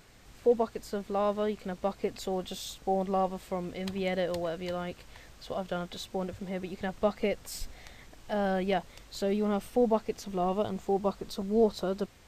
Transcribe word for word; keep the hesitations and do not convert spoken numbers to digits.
four buckets of lava. You can have buckets or just spawn lava from in the edit or whatever you like. That's what I've done, I've just spawned it from here, but you can have buckets. Uh, yeah, so you want to have four buckets of lava and four buckets of water.